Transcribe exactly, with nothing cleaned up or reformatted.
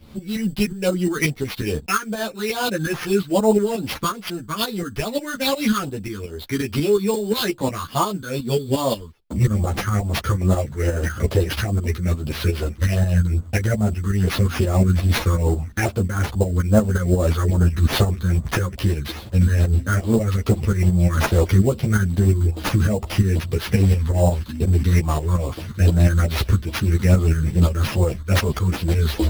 you didn't know you were interested in. I'm Matt Leon, and this is one oh one, sponsored by your Delaware Valley Honda dealers. Get a deal you'll like on a Honda you'll love. You know, my time was coming up where, okay, it's time to make another decision. And I got my degree in sociology, so after basketball, whenever that was, I wanted to do something to help kids. And then I realized I couldn't play anymore. I said, okay, what can I do to help kids but stay involved in the game I love? And then I just put the two together, and, you know, that's what, that's what coaching is.